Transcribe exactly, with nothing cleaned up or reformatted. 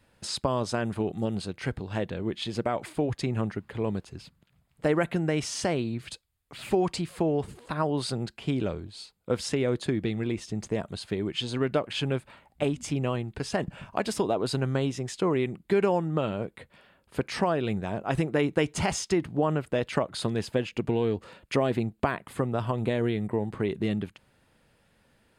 Spa-Zandvoort-Monza triple header, which is about fourteen hundred kilometres. They reckon they saved forty-four thousand kilos of C O two being released into the atmosphere, which is a reduction of eighty-nine percent. I just thought that was an amazing story, and good on Merck for trialling that. I think they, they tested one of their trucks on this vegetable oil driving back from the Hungarian Grand Prix at the end of